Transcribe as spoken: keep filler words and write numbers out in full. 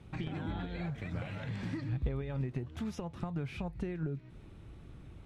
Et oui, on était tous en train de chanter le